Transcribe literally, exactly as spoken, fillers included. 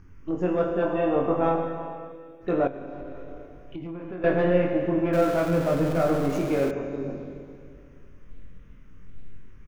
মুসের বাচ্চা যে যতটা লাগে, কিছু ক্ষেত্রে দেখা যায় কুকুর বিড়াল থাকলে তাদেরকে আরো বেশি কেয়ার করতে হয়।